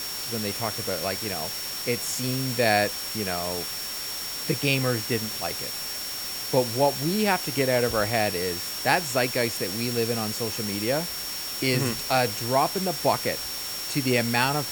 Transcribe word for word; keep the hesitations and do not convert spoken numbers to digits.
when they talked about, like, you know, it seemed that, you know, the gamers didn't like it. But what we have to get out of our head is that zeitgeist that we live in on social media is mm-hmm. a drop in the bucket to the amount of